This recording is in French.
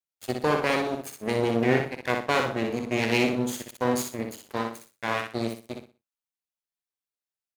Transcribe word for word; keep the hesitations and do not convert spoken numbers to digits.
Cet organite vénéneux est capable de libérer une substance urticante caractéristique.